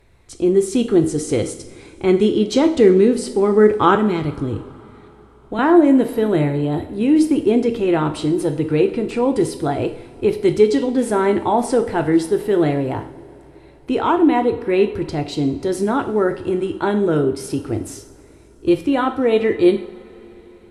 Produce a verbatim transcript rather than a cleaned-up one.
in the sequence assist, and the ejector moves forward automatically. While in the fill area, use the indicate options of the grade control display if the digital design also covers the fill area. The automatic grade protection does not work in the unload sequence. If the operator in